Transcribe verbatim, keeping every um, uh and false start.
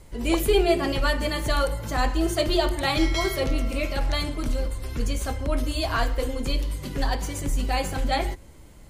दिल से मैं धन्यवाद देना चाहती हूँ सभी अपलाइन को, सभी ग्रेट अपलाइन को जो मुझे सपोर्ट दिए, आज तक मुझे इतना अच्छे से सिखाए समझाए।